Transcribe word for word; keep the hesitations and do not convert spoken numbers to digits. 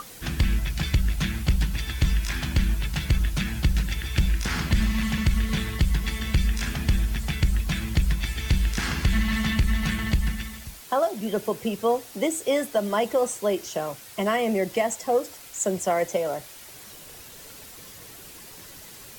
Hello, beautiful people. This is the Michael Slate Show, and I am your guest host, Sansara Taylor.